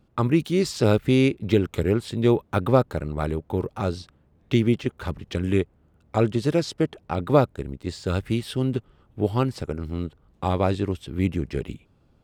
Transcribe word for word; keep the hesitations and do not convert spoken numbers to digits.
امریکی صحافی جل کیرول سٕنٛدٮ۪و اغوا کرن والٮ۪و کوٚر آز ٹی وی چہِ خبرِ چنلہِ الجزیرہ پٮ۪ٹھ اغوا کٔرمٕتس صحافی سُنٛد وُہَن سیکنڈن ہُنٛد آوازِ روٚس ویڈیو جٲری۔